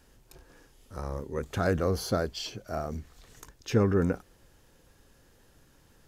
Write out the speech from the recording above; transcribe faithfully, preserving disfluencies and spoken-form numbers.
uh, with titles such um, Children